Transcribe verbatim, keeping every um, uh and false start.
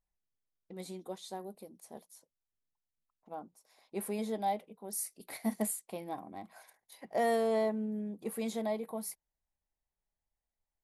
Imagino que gostes de água quente, certo? Pronto. Eu fui em janeiro e consegui. Quem não, né? Ahm, eu fui em janeiro e consegui.